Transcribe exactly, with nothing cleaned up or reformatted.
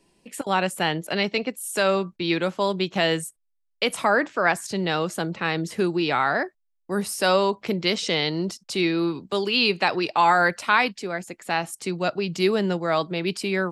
Makes a lot of sense. And I think it's so beautiful because it's hard for us to know sometimes who we are. We're so conditioned to believe that we are tied to our success, to what we do in the world, maybe to your